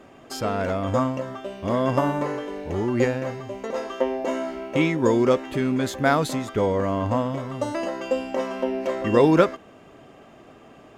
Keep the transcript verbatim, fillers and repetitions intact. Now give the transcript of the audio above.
Side, uh-huh, uh-huh, oh yeah. He rode up to Miss Mousie's door, uh-huh. He rode up